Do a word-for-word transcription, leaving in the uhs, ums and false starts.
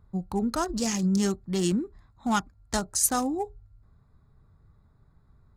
cũng có vài nhược điểm hoặc tật xấu.